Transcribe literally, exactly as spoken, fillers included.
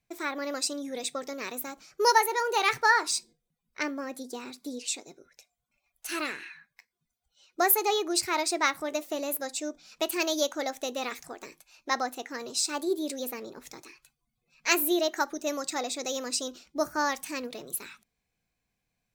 به فرمان ماشین یورش برد و نره زد مواظب اون درخت باش. اما دیگر دیر شده بود. ترق. با صدای گوشخراش برخورد فلز با چوب به تنه یک کلفت درخت خوردند و با تکان شدیدی روی زمین افتادند. از زیر کاپوت مچاله شده ماشین بخار تنوره میزد.